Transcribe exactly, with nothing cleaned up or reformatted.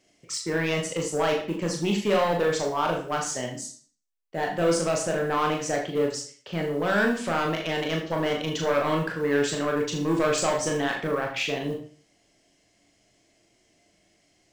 experience is like, because we feel there's a lot of lessons that those of us that are non-executives can learn from and implement into our own careers in order to move ourselves in that direction.